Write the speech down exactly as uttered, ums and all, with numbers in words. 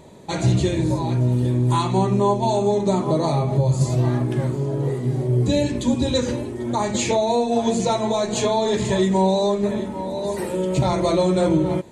اما نام آوردم برای عباس. دل تو دل بچه ها و زن و بچه های خیمان کربلا نبود.